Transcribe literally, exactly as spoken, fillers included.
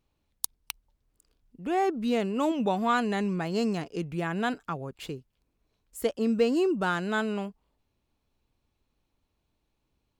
Dɔ ebien nom bɔ ho anan ma yenya aduanan awɔtwe. Sɛ mbenyin baanan no